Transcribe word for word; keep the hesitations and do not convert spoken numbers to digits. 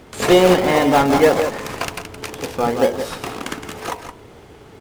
spin and down together, just like this.